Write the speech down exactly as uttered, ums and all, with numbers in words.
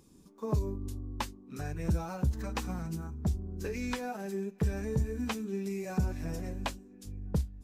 हो मैंने रात का खाना तैयार कर लिया है।